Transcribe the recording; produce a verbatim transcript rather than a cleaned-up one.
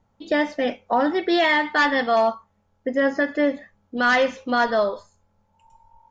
Features may only be available within certain mice models.